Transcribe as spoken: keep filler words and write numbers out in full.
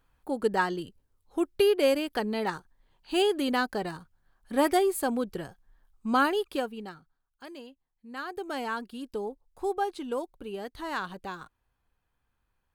કુગદાલી, હુટ્ટીડેરે કન્નડા, હે દિનાકરા, હૃદય સમુદ્ર, માણિક્યવીના અને નાદમયા ગીતો ખૂબ જ લોકપ્રિય થયા હતા.